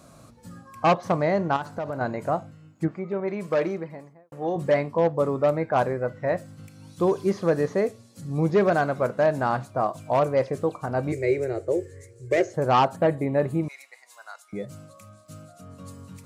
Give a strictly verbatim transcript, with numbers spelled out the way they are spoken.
अब समय है नाश्ता बनाने का, क्योंकि जो मेरी बड़ी बहन है वो बैंक ऑफ बड़ौदा में कार्यरत है, तो इस वजह से मुझे बनाना पड़ता है नाश्ता। और वैसे तो खाना भी मैं ही बनाता हूँ, बस रात का डिनर ही मेरी बहन बनाती है।